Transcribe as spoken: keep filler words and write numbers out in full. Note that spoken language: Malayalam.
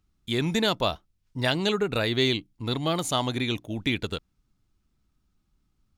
എന്തിനാപ്പാ ഞങ്ങളുടെ ഡ്രൈവേയിൽ നിർമ്മാണ സാമഗ്രികൾ കൂട്ടിയിട്ടത്?